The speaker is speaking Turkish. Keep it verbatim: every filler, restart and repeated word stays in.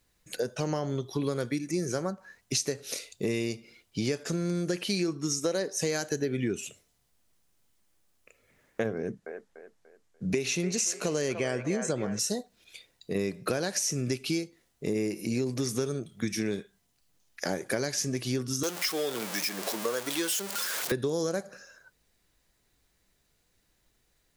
e, tamamını kullanabildiğin zaman işte e, yakındaki yıldızlara seyahat edebiliyorsun. Evet. Beşinci skalaya geldiğin zaman ise e, galaksindeki e, yıldızların gücünü, yani galaksindeki yıldızların çoğunun gücünü kullanabiliyorsun ve doğal olarak